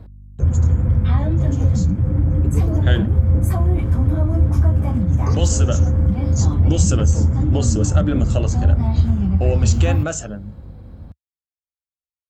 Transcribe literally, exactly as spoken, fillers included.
حلو. بص بقى بص بس بص بس قبل ما تخلص كلام، هو مش كان مثلا